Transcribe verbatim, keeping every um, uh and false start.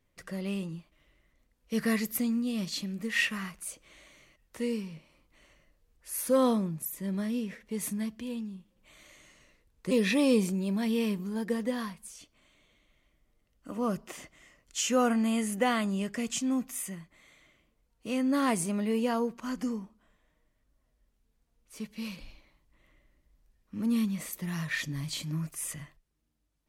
колени, и, кажется, нечем дышать. Ты, солнце моих песнопений, ты жизни моей благодать. Вот черные здания качнутся, и на землю я упаду. Теперь мне не страшно очнуться.